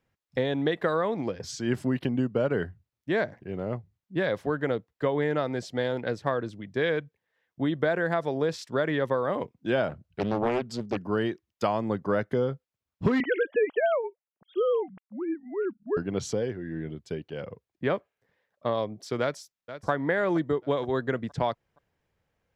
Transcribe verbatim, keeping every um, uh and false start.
and make our own list. See if we can do better. Yeah. You know? Yeah, if we're going to go in on this man as hard as we did, we better have a list ready of our own. Yeah. In the words of the great Don LaGreca, who are you going to take out? So we, we're, we're going to say who you're going to take out. Yep. Um, so that's that's primarily what we're going to be talking